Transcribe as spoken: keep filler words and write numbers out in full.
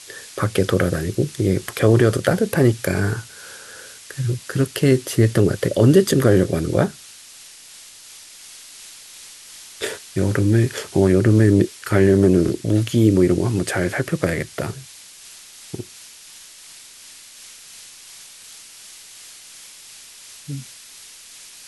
밖에 돌아다니고, 이게 겨울이어도 따뜻하니까 그렇게 지냈던 것 같아. 언제쯤 가려고 하는 거야? 여름에, 어, 여름에 가려면은 우기 뭐 이런 거 한번 잘 살펴봐야겠다. 음.